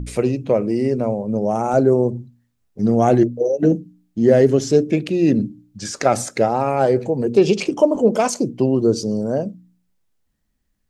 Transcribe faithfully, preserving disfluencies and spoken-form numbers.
frito ali no, no alho, no alho e óleo, e aí você tem que descascar e comer. Tem gente que come com casca e tudo, assim, né?